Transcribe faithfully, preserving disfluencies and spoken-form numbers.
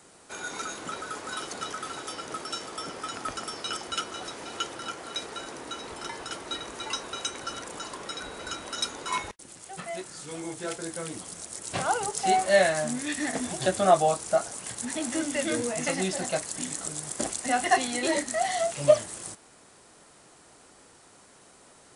Sono gonfiate le camicie. Oh, ok. Sì, eh, c'è stata una botta. In tutte e due. Non so se hai visto che appil così. Che appil.